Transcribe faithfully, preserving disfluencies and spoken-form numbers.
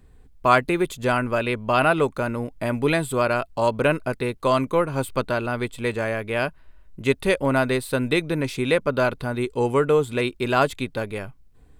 Party ਵਿੱਚ ਜਾਣ ਵਾਲੇ ਬਾਰਾਂ ਲੋਕਾਂ ਨੂੰ ਐਂਬੂਲੈਂਸ ਦੁਆਰਾ ਔਬਰਨ ਅਤੇ ਕੌਨਕੌਰਡ ਹਸਪਤਾਲਾਂ ਵਿੱਚ ਲਿਜਾਇਆ ਗਿਆ, ਜਿੱਥੇ ਉਨ੍ਹਾਂ ਦੇ ਸੰਦਿਗਧ ਨਸ਼ੀਲੇ ਪਦਾਰਥਾਂ ਦੀ ਓਵਰਡੋਜ਼ ਲਈ ਇਲਾਜ ਕੀਤਾ ਗਿਆ।